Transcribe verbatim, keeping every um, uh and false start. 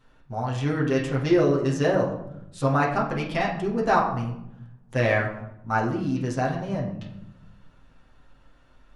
Monsieur de Treville is ill, so my company can't do without me. There, my leave is at an end.